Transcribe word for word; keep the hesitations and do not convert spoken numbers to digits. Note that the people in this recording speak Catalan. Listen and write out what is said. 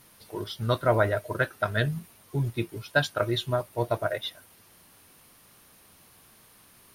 Si un múscul no treballa correctament, un tipus d'estrabisme pot aparèixer.